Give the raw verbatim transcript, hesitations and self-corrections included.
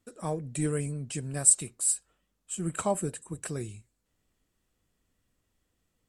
out during gymnastics, she recovered quickly.